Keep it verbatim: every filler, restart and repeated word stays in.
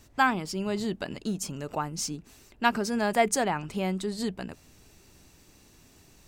当然也是因为日本的疫情的关系。那可是呢，在这两天，就是日本的